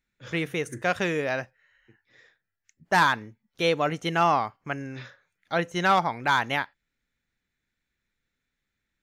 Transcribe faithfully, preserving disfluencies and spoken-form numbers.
preface ก็คือด่านเกมออริจินอลมันออริจินอลของด่านเนี้ย